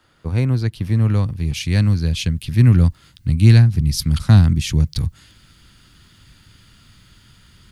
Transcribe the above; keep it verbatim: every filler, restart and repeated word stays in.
אלוהינו זה קיווינו לו, ויושיינו זה השם קיווינו לו, נגילה ונשמחה בישועתו.